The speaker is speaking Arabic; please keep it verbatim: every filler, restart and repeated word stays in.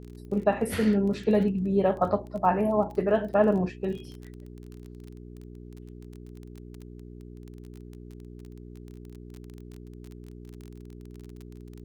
كنت أحس إن المشكلة دي كبيرة وهاطبطب عليها واعتبرها فعلًا مشكلتي.